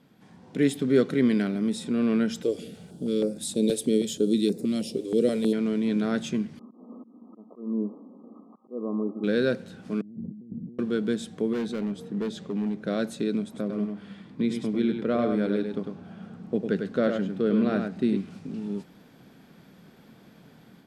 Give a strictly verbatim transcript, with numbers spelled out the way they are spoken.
pristup bio kriminalan. Mislim, ono nešto e, se ne smije više vidjeti u našoj dvorani i ono nije način na koji mi trebamo izgledati. Ono, borbe bez povezanosti, bez komunikacije, jednostavno nismo bili pravi, ali eto, opet kažem, to je mlad tim.